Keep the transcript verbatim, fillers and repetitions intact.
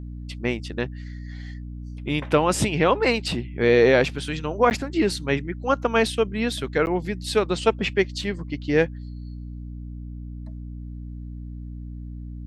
recentemente, né? Então, assim, realmente, é, as pessoas não gostam disso, mas me conta mais sobre isso. Eu quero ouvir do seu, da sua perspectiva o que que é.